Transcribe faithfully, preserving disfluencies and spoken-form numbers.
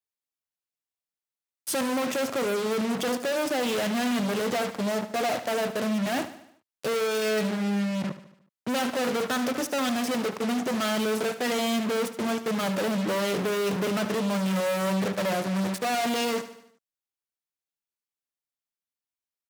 Son muchas cosas, son muchas cosas ahí añadiéndole ya como para, para terminar. Eh, me acuerdo tanto que estaban haciendo con el tema de los referendos, como el tema, por ejemplo, de, de, del matrimonio entre parejas homosexuales.